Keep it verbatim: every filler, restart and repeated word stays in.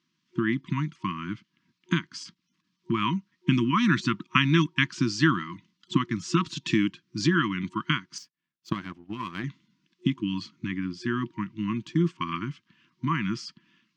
three point five x. Well, in the y-intercept, I know x is zero, so I can substitute zero in for x. So I have y equals negative zero point one two five minus